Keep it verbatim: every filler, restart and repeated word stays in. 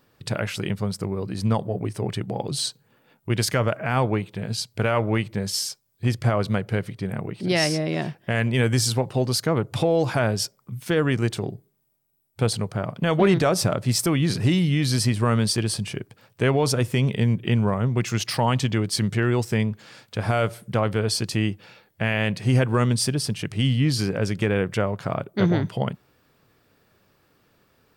to actually influence the world is not what we thought it was. We discover our weakness, but our weakness, his power is made perfect in our weakness. Yeah, yeah, yeah. And, you know, this is what Paul discovered. Paul has very little personal power. Now, what mm. he does have, he still uses. He uses his Roman citizenship. There was a thing in, in Rome which was trying to do its imperial thing to have diversity, and he had Roman citizenship. He uses it as a get-out-of-jail card at mm-hmm. one point.